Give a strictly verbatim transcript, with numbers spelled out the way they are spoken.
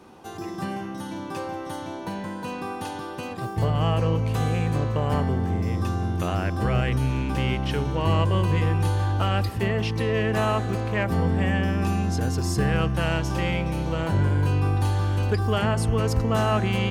A bottle came a-bobbling by Brighton Beach a-wobbling. I fished it out with careful hands as I sailed past England. The glass was cloudy